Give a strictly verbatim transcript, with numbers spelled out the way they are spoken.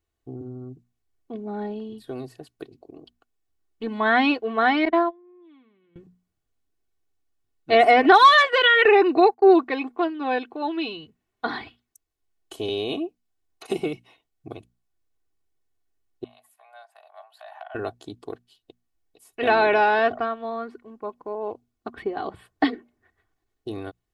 Mm, O Mai. Son esas películas. Y Mai, Umai era un. No Eh, eh, no, sé. ese era de Rengoku, que él cuando él come. Ay, ¿Qué? Bueno, este, no sé, vamos a dejarlo aquí porque está la muy verdad elaborado. estamos un poco oxidados. Y no